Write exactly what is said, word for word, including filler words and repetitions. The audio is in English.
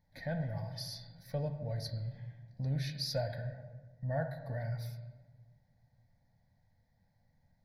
Ken Ross, Philip Weissman, Lush Sacker, Mark Graff,